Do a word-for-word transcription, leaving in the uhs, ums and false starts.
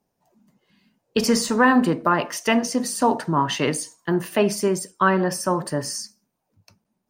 It is surrounded by extensive salt marshes and faces Isla Saltes.